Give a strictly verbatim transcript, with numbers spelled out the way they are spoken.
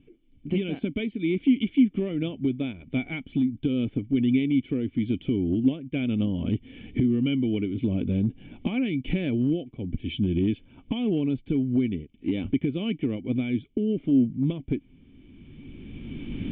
you know, that... so basically, if you if you've grown up with that that absolute dearth of winning any trophies at all, like Dan and I, who remember what it was like then, I don't care what competition it is. I want us to win it. Yeah. Because I grew up with those awful Muppet